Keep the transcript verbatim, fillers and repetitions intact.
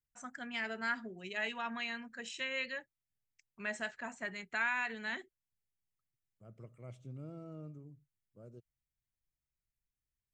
uma caminhada na rua. E aí o amanhã nunca chega, começa a ficar sedentário, né? Vai procrastinando, vai